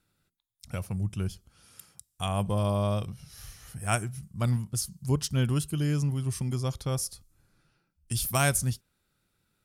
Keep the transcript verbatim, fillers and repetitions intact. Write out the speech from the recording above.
Ja, vermutlich. Aber ja, man, es wurde schnell durchgelesen, wie du schon gesagt hast. Ich war jetzt nicht